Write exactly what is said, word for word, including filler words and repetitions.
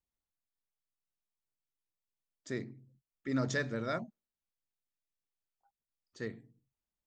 Sí. Pinochet, ¿verdad? Sí.